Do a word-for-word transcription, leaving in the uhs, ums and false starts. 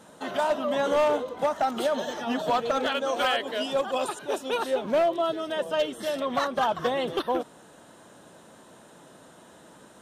Obrigado, menor. Bota mesmo e bota no meu rabo aqui, eu gosto de pessoa. Não, mano, nessa aí você não manda bem.